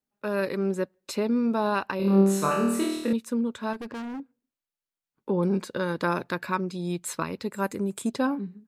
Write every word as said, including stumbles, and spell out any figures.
Äh, im September einundzwanzig bin ich zum Notar gegangen und äh, da, da kam die zweite gerade in die Kita. Mhm.